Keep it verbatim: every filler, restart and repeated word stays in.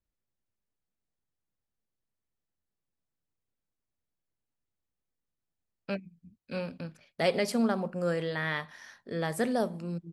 Ừ, ừ, ừ. Đấy nói chung là một người là là rất là